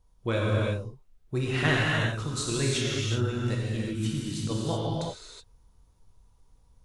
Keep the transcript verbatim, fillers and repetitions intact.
Well, we have consolation of knowing that he refused the lot.